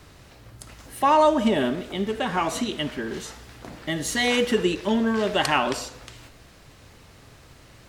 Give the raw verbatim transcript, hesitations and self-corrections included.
Follow him into the house he enters, and say to the owner of the house,